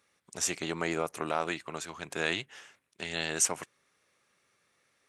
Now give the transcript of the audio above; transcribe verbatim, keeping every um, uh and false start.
Así que yo me he ido a otro lado y he conocido gente de ahí. Eh, desafor-